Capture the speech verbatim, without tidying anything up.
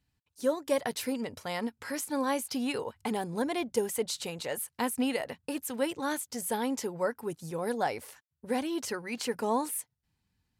You'll get a treatment plan personalized to you and unlimited dosage changes as needed. It's weight loss designed to work with your life. Ready to reach your goals?